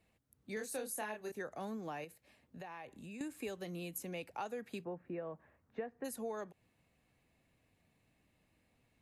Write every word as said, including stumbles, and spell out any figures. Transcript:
You're so sad with your own life that you feel the need to make other people feel just as horrible.